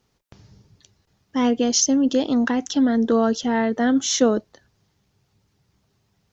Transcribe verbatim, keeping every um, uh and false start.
برگشته می‌گه اینقد که من دعا کردم شد.